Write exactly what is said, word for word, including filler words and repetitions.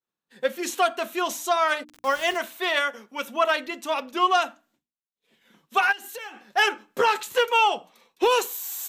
If you start to feel sorry or interfere with what I did to Abdullah, va ser el próximo. Hus!